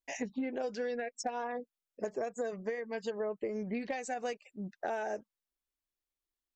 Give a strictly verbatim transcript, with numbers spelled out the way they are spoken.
you know, during that time. That's that's a very much a real thing. Do you guys have like uh